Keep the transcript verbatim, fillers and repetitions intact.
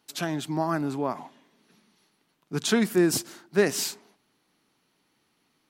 changed mine as well. The truth is this.